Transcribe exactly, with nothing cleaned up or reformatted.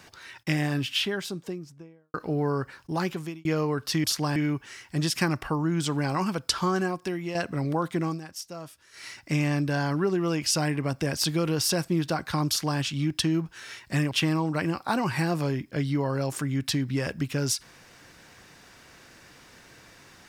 and share some things there, or like a video or two, slash, and just kind of peruse around. I don't have a ton out there yet, but I'm working on that stuff, and uh, really, really excited about that. So go to sethmuse.com slash YouTube and it'll channel. Right now, I don't have a, a U R L for YouTube yet because